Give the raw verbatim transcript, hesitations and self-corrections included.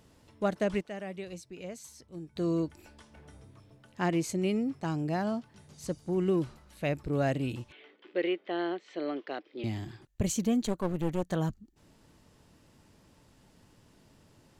Warta Berita Radio S B S untuk hari Senin tanggal sepuluh Februari. Berita selengkapnya. Presiden Joko Widodo telah